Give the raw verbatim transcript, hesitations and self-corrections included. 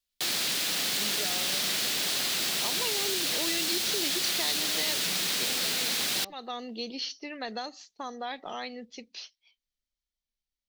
Ya. Ama yani oyuncu için de hiç kendini e, açmadan, geliştirmeden standart aynı tip